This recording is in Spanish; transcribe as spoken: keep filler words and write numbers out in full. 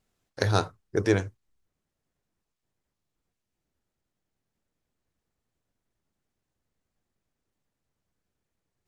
Ajá, ¿qué tiene?